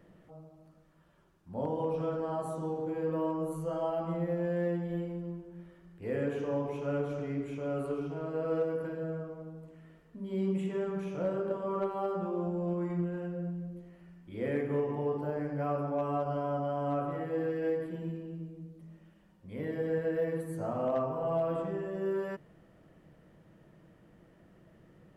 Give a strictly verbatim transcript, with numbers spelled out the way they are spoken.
Może nas uchyląc zamieni, pieszo przeszli przez rzekę, nim się przeto radujmy, Jego potęga włada na wieki. Niech cała ziemia